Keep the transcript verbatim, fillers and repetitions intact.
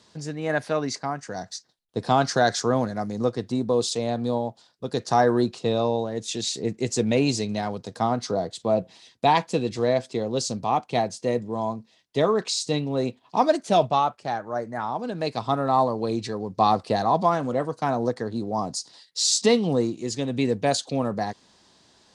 in the N F L, these contracts. The contracts ruin it. I mean, look at Deebo Samuel, look at Tyreek Hill. It's just, it, it's amazing now with the contracts. But back to the draft here. Listen, Bobcat's dead wrong. Derek Stingley, I'm going to tell Bobcat right now, I'm going to make a one hundred dollars wager with Bobcat. I'll buy him whatever kind of liquor he wants. Stingley is going to be the best cornerback